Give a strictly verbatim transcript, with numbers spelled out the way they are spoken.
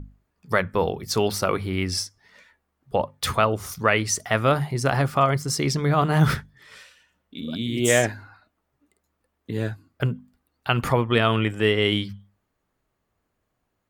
Red Bull, it's also his, what, twelfth race ever? Is that how far into the season we are now? Yeah. Yeah. And and probably only the